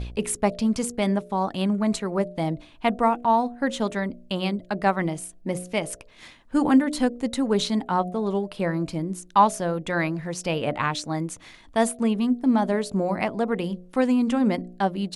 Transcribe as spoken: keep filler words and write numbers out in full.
expecting to spend the fall and winter with them, had brought all her children and a governess, Miss Fisk, who undertook the tuition of the little Carringtons, also during her stay at Ashlands, thus leaving the mothers more at liberty for the enjoyment of each